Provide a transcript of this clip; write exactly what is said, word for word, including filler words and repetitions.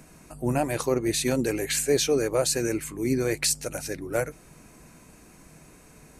una mejor visión del exceso de base del fluido extracelular